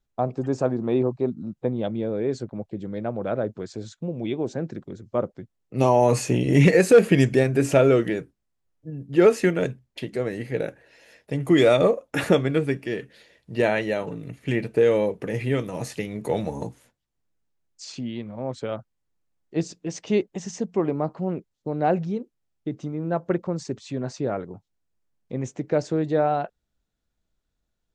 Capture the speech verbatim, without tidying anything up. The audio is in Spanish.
Antes de salir me dijo que él tenía miedo de eso, como que yo me enamorara, y pues eso es como muy egocéntrico de su parte. No, sí, eso definitivamente es algo que yo si una chica me dijera, ten cuidado, a menos de que ya haya un flirteo previo, no, sería incómodo. Sí, ¿no? O sea, es, es que ese es el problema con, con alguien que tiene una preconcepción hacia algo. En este caso, ella